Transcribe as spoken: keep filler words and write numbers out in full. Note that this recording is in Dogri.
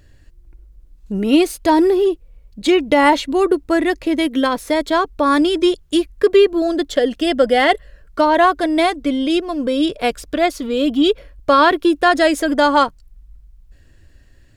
में सटन्न ही जे डैशबोर्ड उप्पर रक्खे दे ग्लासै चा पानी दी इक बी बूंद छलके बगैर कारा कन्नै दिल्ली मुंबई ऐक्सप्रैस्स वेऽ गी पार कीता जाई सकदा हा।